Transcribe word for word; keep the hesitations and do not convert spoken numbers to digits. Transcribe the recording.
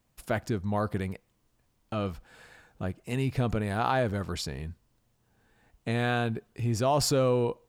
effective marketing of like any company I have ever seen. And he's also